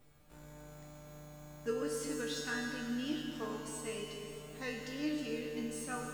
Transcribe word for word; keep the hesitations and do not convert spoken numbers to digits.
Those who were standing near Paul said, "How dare you insult